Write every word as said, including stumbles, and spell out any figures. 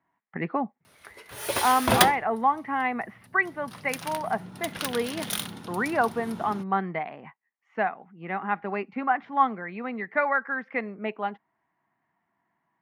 Pretty cool. Um, all right, a longtime Springfield staple officially reopens on Monday. So you don't have to wait too much longer. You and your coworkers can make lunch